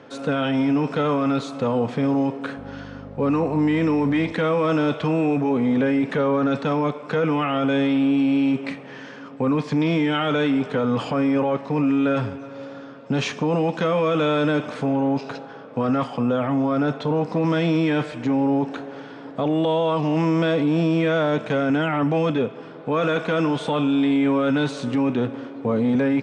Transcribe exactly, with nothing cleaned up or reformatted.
نستعينك ونستغفرك ونؤمن بك ونتوب إليك ونتوكل عليك ونثني عليك الخير كله، نشكرك ولا نكفرك ونخلع ونترك من يفجرك. اللهم إياك نعبد ولك نصلي ونسجد وإليك